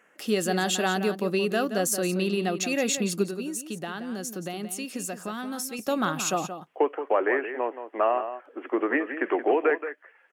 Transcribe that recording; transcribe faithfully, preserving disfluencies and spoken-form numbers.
ki je za naš radio povedal, da so imeli na včerajšnji zgodovinski dan na Studencih zahvalno sveto mašo. Kot hvaležnost na zgodovinski dogodek